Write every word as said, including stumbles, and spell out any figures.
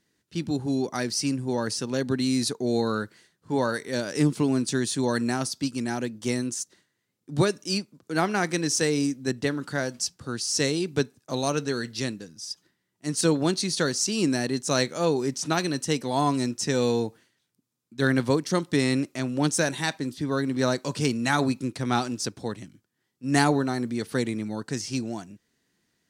people who I've seen who are celebrities or who are uh, influencers who are now speaking out against what. I'm not going to say the Democrats per se, but a lot of their agendas. And so once you start seeing that, it's like, oh, it's not going to take long until they're going to vote Trump in. And once that happens, people are going to be like, okay, now we can come out and support him. Now we're not going to be afraid anymore because he won.